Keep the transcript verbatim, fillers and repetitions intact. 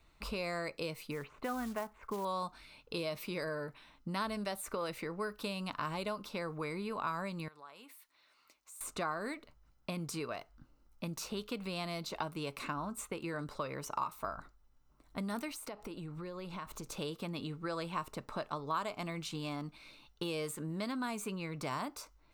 care if you're still in vet school, if you're not in vet school, if you're working. I don't care where you are in your life. Start and do it, and take advantage of the accounts that your employers offer. Another step that you really have to take and that you really have to put a lot of energy in is minimizing your debt